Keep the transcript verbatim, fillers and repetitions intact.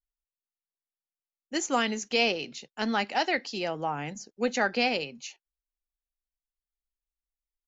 This line is gauge, unlike other Keough lines, which are gauge.